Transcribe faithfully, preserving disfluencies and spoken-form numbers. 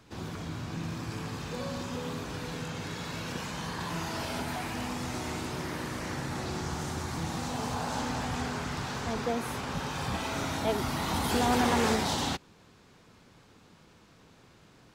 Hi guys, eh, snow na naman.